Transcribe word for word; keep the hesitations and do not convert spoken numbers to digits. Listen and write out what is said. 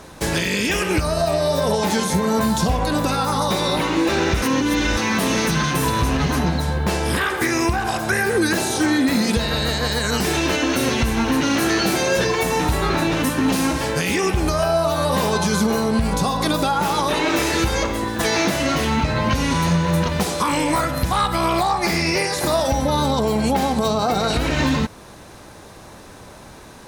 You know just what I'm talking about. Have you ever been mistreated? You know just what I'm talking about. I worked five long years for one woman.